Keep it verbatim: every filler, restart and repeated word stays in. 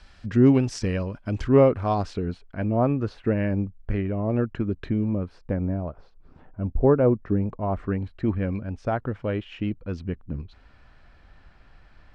drew in sail, and threw out hawsers, and on the strand paid honor to the tomb of Sthenelus, and poured out drink offerings to him, and sacrificed sheep as victims.